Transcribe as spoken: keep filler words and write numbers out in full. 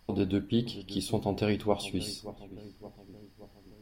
des deux pics qui sont en territoire suisse.